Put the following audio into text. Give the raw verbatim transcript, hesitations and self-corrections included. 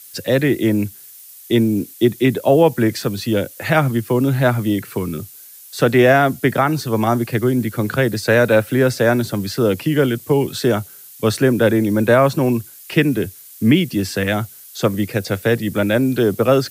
Så er det en, en, et, et overblik, som siger, her har vi fundet, her har vi ikke fundet. Så det er begrænset, hvor meget vi kan gå ind i de konkrete sager. Der er flere af sagerne, som vi sidder og kigger lidt på, ser, hvor slemt er det egentlig. Men der er også nogle kendte mediesager, som vi kan tage fat i. Blandt andet beredskab.